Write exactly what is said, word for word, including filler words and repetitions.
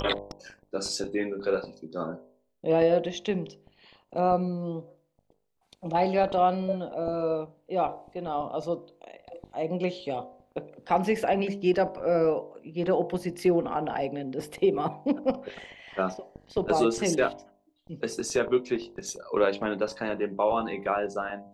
Das ist ja denen relativ egal. Ja, ja, das stimmt. Ähm, weil ja dann, äh, ja, genau, also eigentlich, ja, kann sich es eigentlich jeder, äh, jeder Opposition aneignen, das Thema. Ja. So, sobald also es ist ja, es ist ja wirklich, es, oder ich meine, das kann ja den Bauern egal sein,